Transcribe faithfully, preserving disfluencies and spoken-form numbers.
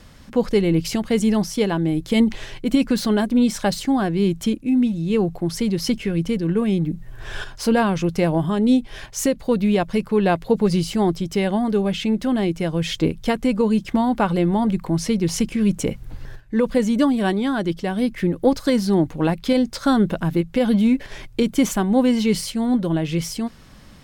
portait l'élection présidentielle américaine était que son administration avait été humiliée au Conseil de sécurité de l'ONU. Cela, ajoutait Rouhani, s'est produit après que la proposition anti-Téhéran de Washington a été rejetée catégoriquement par les membres du Conseil de sécurité. Le président iranien a déclaré qu'une autre raison pour laquelle Trump avait perdu était sa mauvaise gestion dans la gestion